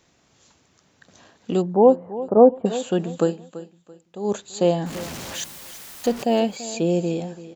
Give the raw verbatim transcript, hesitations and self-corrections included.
Любовь против судьбы. Турция. шестнадцатая серия.